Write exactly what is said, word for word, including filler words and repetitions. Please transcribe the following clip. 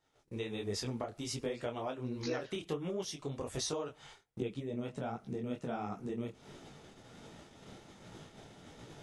de, de, de ser un partícipe del carnaval, un, un artista, un músico, un profesor de aquí de nuestra, de nuestra, de nuestra